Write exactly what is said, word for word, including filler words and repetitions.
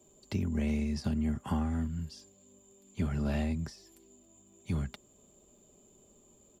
D rays on your arms, your legs, your